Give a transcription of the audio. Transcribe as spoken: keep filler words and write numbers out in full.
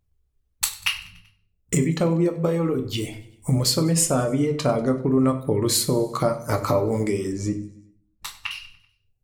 Ebitabo bya biology omusomesa abyetaaga ku lunaku olusooka akawungeezi.